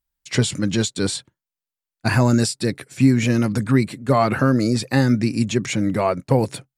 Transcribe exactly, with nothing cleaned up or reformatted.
Trismegistus, a Hellenistic fusion of the Greek god Hermes and the Egyptian god Thoth.